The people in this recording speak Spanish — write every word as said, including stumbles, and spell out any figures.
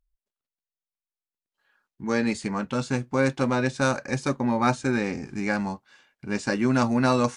Buenísimo. Entonces puedes tomar esa, eso como base de, digamos, desayunas una o dos